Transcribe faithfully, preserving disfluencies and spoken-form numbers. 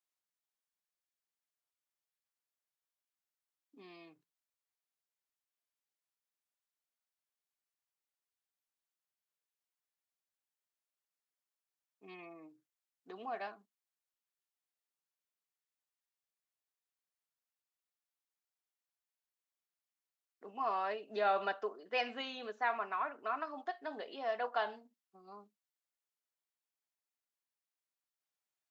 Ừm. Ừm, đúng rồi đó. Đúng rồi, giờ mà tụi Gen Z mà sao mà nói được nó nó hông thích, nó nghỉ, ờ, đâu cần. Ờ.